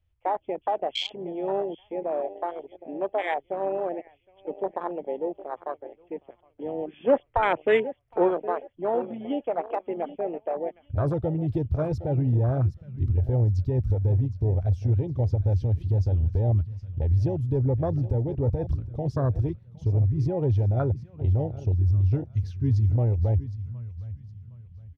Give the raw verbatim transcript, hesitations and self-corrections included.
các chuyện phát đạt nhiều chuyện là sang nó ta là trong này cái phố tham là về đâu cả cả cái chuyện ils juste pensé ils ont oublié qu'il y avait quatre immersions en Ottawa. Dans un communiqué de presse paru hier, les préfets ont indiqué être d'avis que pour assurer une concertation efficace à long terme, la vision du développement de l'Outaouais doit être concentrée sur une vision régionale et non sur des enjeux exclusivement urbains.